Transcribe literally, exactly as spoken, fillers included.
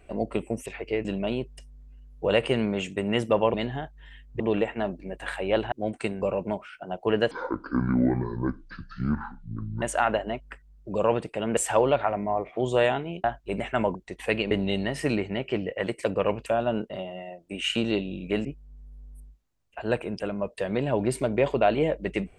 ممكن يكون في الحكايه دي الميت، ولكن مش بالنسبه برضه منها برضه اللي احنا بنتخيلها، ممكن جربناش. انا كل ده حكى لي وانا هناك كتير من ناس قاعده هناك وجربت الكلام ده. بس هقول لك على ملحوظه يعني، لان احنا ما بتتفاجئ بان الناس اللي هناك اللي قالت لك جربت فعلا آه، بيشيل الجلدي، قال لك انت لما بتعملها وجسمك بياخد عليها بتبقى